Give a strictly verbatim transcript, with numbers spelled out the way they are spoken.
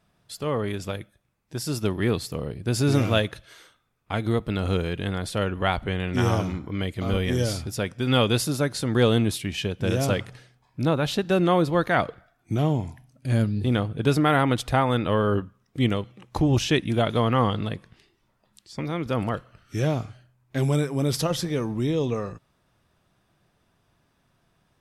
story is like, this is the real story. This isn't yeah. like I grew up in the hood and I started rapping and yeah. now I'm making millions. Uh, yeah. It's like, no, this is like some real industry shit that yeah. it's like, no, that shit doesn't always work out. No. And you know, it doesn't matter how much talent or, you know, cool shit you got going on. Like sometimes it doesn't work. Yeah. And when it when it starts to get real or